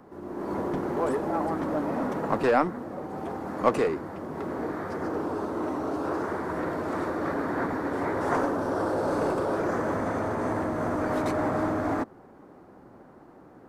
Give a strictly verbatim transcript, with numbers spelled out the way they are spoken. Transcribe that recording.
Boy, isn't that one done? Okay, I'm... Okay.